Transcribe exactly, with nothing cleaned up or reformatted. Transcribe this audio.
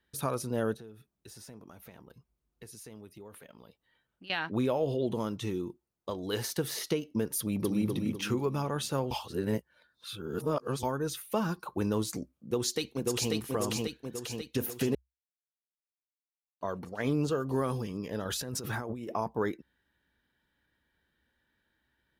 taught us a narrative. It's the same with my family. It's the same with your family. Yeah. We all hold on to a list of statements we believe to be true about ourselves, and it sure the hard as fuck when those those statements those came statements, from statements, those statements, definitive. Our brains are growing, and our sense of how we operate